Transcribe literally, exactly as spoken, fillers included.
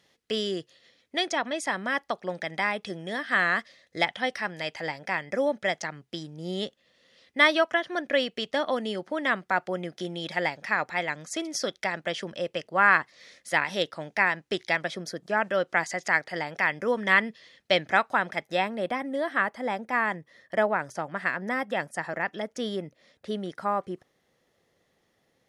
ปีเนื่องจากไม่สามารถตกลงกันได้ถึงเนื้อหาและถ้อยคำในแถลงการร่วมประจำปีนี้นายกรัฐมนตรีปีเตอร์โอนิลผู้นำปาปัวนิวกินีแถลงข่าวภายหลังสิ้นสุดการประชุมเอเปกว่าสาเหตุของการปิดการประชุมสุดยอดโดยปราศจากแถลงการร่วมนั้นเป็นเพราะความขัดแย้งในด้านเนื้อหาแถลงการระหว่างสองมหาอำนาจอย่างสหรัฐและจีนที่มีข้อพิพาท